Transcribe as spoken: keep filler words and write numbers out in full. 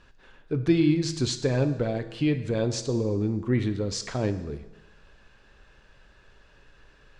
At these, to stand back, he advanced alone and greeted us kindly.